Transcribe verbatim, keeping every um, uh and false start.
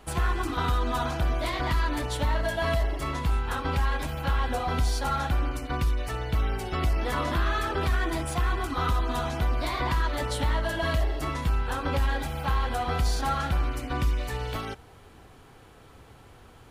Tell my mama that I'm a traveler. I'm gonna follow the sun. Now I'm gonna tell my mama that I'm a traveler. I'm gonna follow the sun.